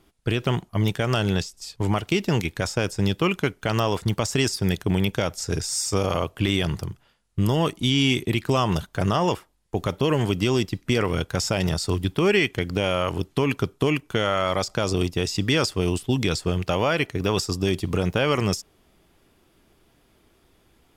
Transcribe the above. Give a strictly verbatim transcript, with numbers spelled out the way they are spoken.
При этом омниканальность в маркетинге касается не только каналов непосредственной коммуникации с клиентом, но и рекламных каналов, по которым вы делаете первое касание с аудиторией, когда вы только-только рассказываете о себе, о своей услуге, о своем товаре, когда вы создаете бренд awareness.